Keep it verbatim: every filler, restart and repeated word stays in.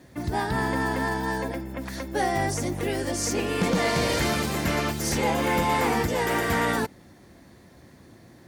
Love bursting through the ceiling. Tear down.